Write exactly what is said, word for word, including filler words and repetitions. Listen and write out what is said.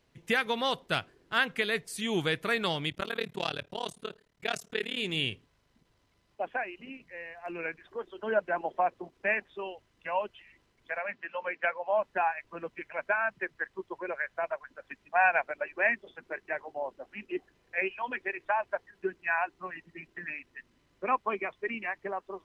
Thiago Motta, anche l'ex Juve, tra i nomi per l'eventuale post Gasperini. Ma sai, lì, eh, allora il discorso, noi abbiamo fatto un pezzo che oggi, chiaramente il nome di Thiago Motta è quello più eclatante per tutto quello che è stata questa settimana per la Juventus e per Thiago Motta, quindi è il nome che risalta più di ogni altro evidentemente. Però poi Gasperini anche l'altro